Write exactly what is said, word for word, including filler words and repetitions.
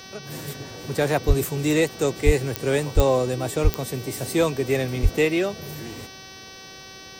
Muchas gracias por difundir esto, que es nuestro evento de mayor concientización que tiene el Ministerio.